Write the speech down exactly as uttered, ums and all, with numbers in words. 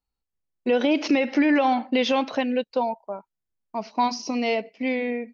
Le rythme est plus lent, les gens prennent le temps, quoi. En France, on est plus,